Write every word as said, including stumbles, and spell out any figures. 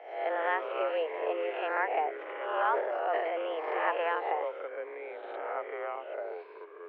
In the last few weeks in U K markets, he also spoke of the need to have the office.